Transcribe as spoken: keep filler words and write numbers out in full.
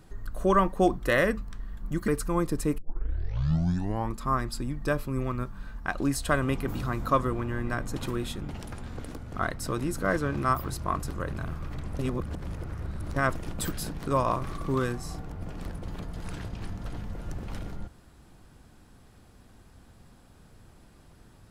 quote unquote dead, you can, it's going to take a long time. So you definitely want to at least try to make it behind cover when you're in that situation. Alright, so these guys are not responsive right now. They will have Tutla, who is